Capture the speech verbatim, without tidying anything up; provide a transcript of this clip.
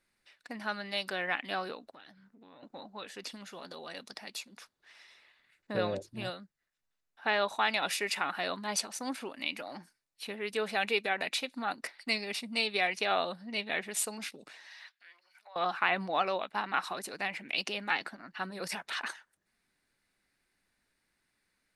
跟他们那个染料有关，我我我是听说的，我也不太清楚。有对，有，还有花鸟市场，还有卖小松鼠那种，其实就像这边儿的 chipmunk，那个是那边儿叫那边儿是松鼠。我还磨了我爸妈好久，但是没给买，可能他们有点儿怕。